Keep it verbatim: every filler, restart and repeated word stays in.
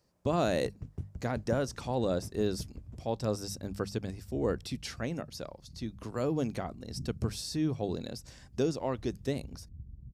But God does call us, is Paul tells us in First Timothy four, to train ourselves, to grow in godliness, to pursue holiness. Those are good things.